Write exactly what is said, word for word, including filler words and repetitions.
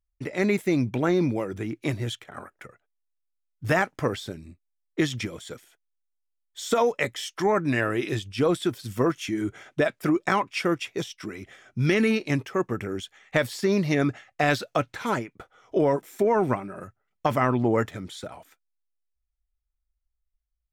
anything blameworthy in his character. That person is Joseph. So extraordinary is Joseph's virtue that throughout church history, many interpreters have seen him as a type or forerunner of our Lord himself.